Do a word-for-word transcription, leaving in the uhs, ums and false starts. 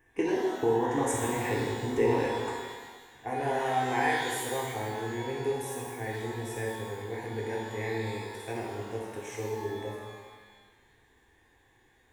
كده ومطلع سفرية حلوة. انت ايه رأيك؟ انا معاك الصراحه، يعني اليومين دول الصراحه عايزين نسافر الواحد بجد، يعني اتخنق من ضغط الشغل وضغط